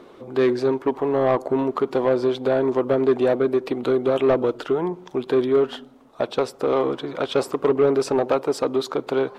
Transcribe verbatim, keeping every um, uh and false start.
De exemplu, până acum câteva zeci de ani vorbeam de diabet de tip doi doar la bătrâni. Ulterior, această, această problemă de sănătate s-a dus către